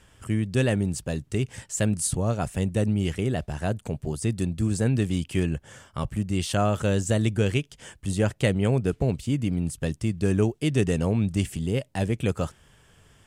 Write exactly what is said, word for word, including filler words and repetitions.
rue de la municipalité samedi soir afin d'admirer la parade composée d'une douzaine de véhicules. En plus des chars allégoriques, plusieurs camions de pompiers des municipalités de l'Eau et de Denôme défilaient avec le cortège.